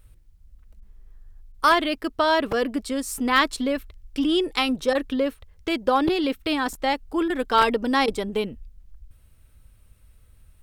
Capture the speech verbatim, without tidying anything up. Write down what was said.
हर इक भार वर्ग च snatch lift, clean and jerk lift ते दौनें लिफ्टें आस्तै कुल रिकार्ड बनाए जंदे न।